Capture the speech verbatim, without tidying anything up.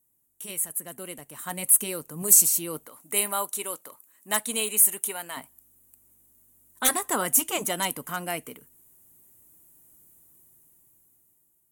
警察がどれだけ跳ねつけようと無視しようと電話を切ろうと泣き寝入りする気はない。あなたは事件じゃないと考えてる。